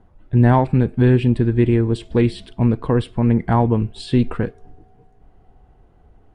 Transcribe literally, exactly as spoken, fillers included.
An alternate version to the video was placed on the corresponding album, "Secret".